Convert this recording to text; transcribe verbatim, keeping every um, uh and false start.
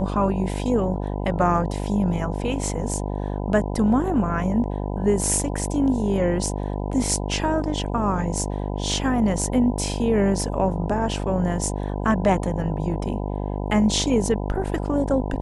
how you feel about female faces, but to my mind, these sixteen years, these childish eyes, shyness and tears of bashfulness are better than beauty, and she is a perfect little